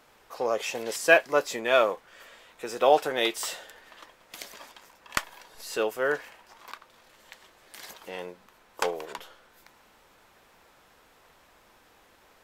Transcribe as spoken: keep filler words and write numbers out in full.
collection. The set lets you know, because it alternates silver and gold.